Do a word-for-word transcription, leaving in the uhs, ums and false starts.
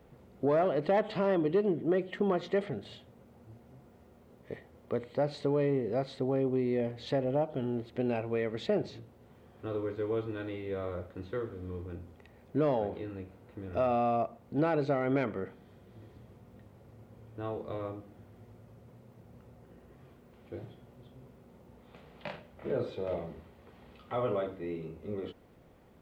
Well, at that time, it didn't make too much difference. But that's the way that's the way we uh, set it up, and it's been that way ever since. In other words, there wasn't any uh, conservative movement no, like, in the community? Uh, not as I remember. Now, um, yes, um, I would like the English